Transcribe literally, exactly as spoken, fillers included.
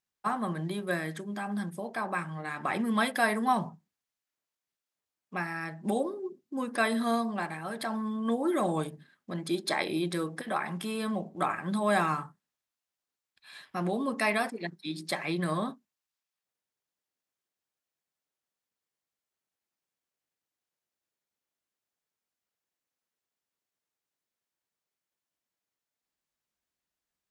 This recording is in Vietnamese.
Đó, mà mình đi về trung tâm thành phố Cao Bằng là bảy mươi mấy cây đúng không? Mà bốn mươi cây hơn là đã ở trong núi rồi. Mình chỉ chạy được cái đoạn kia một đoạn thôi à. Mà bốn mươi cây đó thì là chị chạy nữa.